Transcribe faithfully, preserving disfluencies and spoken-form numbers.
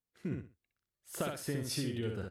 ふん、作戦終了だ。